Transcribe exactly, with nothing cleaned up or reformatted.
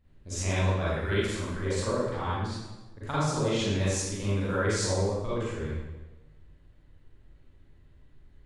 As handled by the Greeks from prehistoric times, the constellation myths became the very soul of poetry.